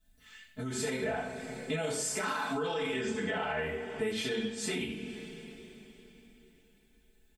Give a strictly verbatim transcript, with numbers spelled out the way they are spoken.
who say that. You know, Scott really is the guy they should see.